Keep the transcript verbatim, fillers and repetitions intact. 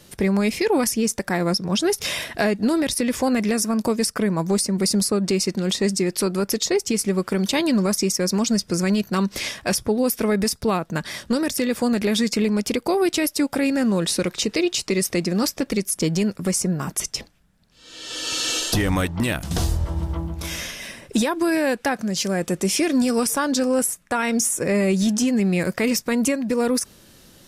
в прямой эфир, у вас есть такая возможность. Номер телефона для звонков из Крыма восемь восемьсот десять ноль шесть девятьсот двадцать шесть. Если вы крымчанин, у вас есть возможность позвонить нам с полуострова бесплатно. Номер телефона для жителей материковой части Украины ноль сорок четыре четыреста девяносто тридцать один восемнадцать. Тема дня. Я бы так начала этот эфир. Не Лос-Анджелес Таймс, едиными корреспондент белорусской